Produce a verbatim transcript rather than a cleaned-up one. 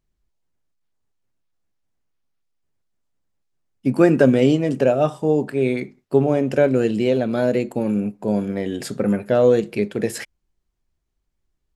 Y cuéntame, ahí en el trabajo, que, ¿cómo entra lo del Día de la Madre con, con el supermercado del que tú eres?